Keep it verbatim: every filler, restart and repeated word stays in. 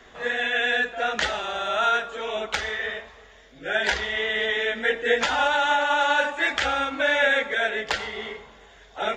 तमाचों के नहीं मिटना सिखा में घर की